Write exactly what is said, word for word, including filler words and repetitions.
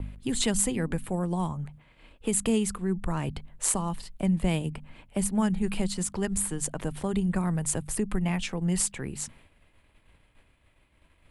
You shall see her before long." His gaze grew bright, soft, and vague, as one who catches glimpses of the floating garments of supernatural mysteries.